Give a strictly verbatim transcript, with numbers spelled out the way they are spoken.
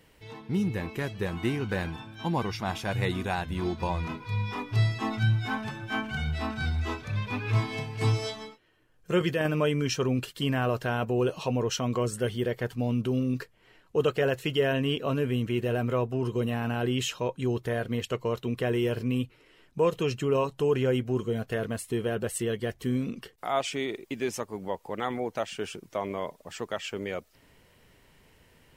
Minden kedden délben a Marosvásárhelyi Rádióban. Röviden mai műsorunk kínálatából hamarosan gazdahíreket mondunk. Oda kellett figyelni a növényvédelemre a burgonyánál is, ha jó termést akartunk elérni. Bartos Gyula tóriai burgonyatermesztővel beszélgetünk. Ási időszakokban akkor nem volt eső, és utána a sok eső miatt